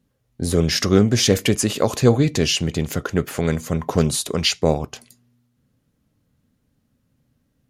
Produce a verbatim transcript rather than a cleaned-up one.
Sundström beschäftigt sich auch theoretisch mit den Verknüpfungen von Kunst und Sport.